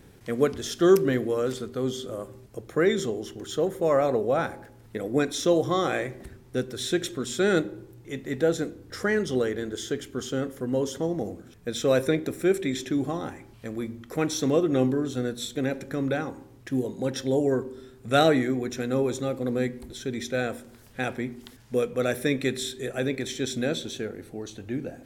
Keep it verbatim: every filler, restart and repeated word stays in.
And what disturbed me was that those uh, appraisals were so far out of whack, you know, went so high that the six percent, it, it doesn't translate into six percent for most homeowners. And so I think the fifty is too high. And we crunched some other numbers, and it's going to have to come down to a much lower value, which I know is not going to make the city staff happy. But but I think it's I think it's just necessary for us to do that.